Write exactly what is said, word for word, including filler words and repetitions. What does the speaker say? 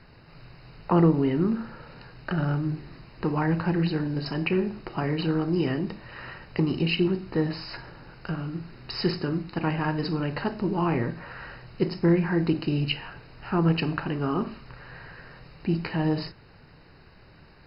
on a whim. Um, the wire cutters are in the center, pliers are on the end, and the issue with this um, system that I have is when I cut the wire, it's very hard to gauge how much I'm cutting off, because